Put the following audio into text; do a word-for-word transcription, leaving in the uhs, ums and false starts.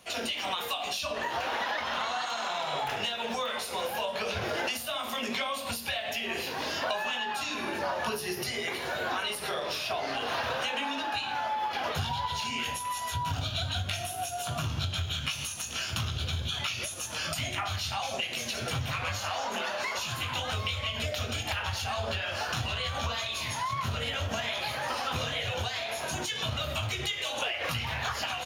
Put your dick on my fucking shoulder. Oh, never works, motherfucker. This song from the girl's perspective of when a dude puts his dick on his girl's shoulder. Hit me with a beat. Yeah. Dick on my shoulder, get your dick on my shoulder. She take over me and get your dick on my shoulder. Put it away, put it away, put it away. Put your motherfucking dick away. Dick on my shoulder.